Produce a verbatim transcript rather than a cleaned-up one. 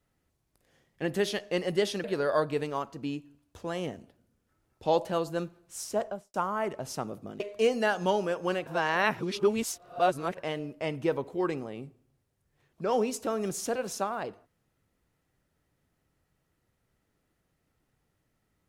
In addition, in addition to our giving ought to be planned. Paul tells them, set aside a sum of money. In that moment, when it and, and give accordingly. No, he's telling them, set it aside.